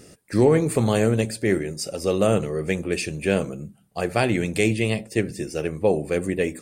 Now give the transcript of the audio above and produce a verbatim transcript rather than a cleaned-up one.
Drawing from my own experience as a learner of English and German, I value engaging activities that involve everyday